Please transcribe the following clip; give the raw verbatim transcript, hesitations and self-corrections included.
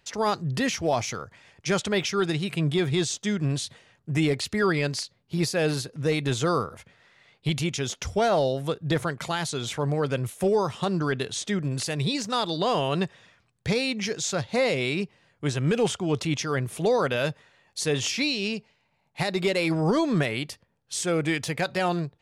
restaurant dishwasher just to make sure that he can give his students the experience he says they deserve. He teaches twelve different classes for more than four hundred students, and he's not alone. Paige Sahay, who's a middle school teacher in Florida, says she had to get a roommate so to, to cut down